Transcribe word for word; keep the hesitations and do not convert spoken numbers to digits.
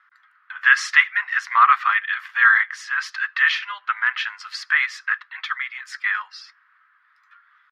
This statement is modified if there exist additional dimensions of space at intermediate scales.